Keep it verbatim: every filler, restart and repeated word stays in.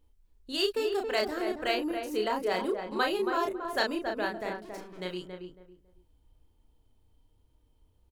ఏకైక ప్రధాన primate శిలాజాలు Myanmar సమీప ప్రాంతానికి చెందినవి.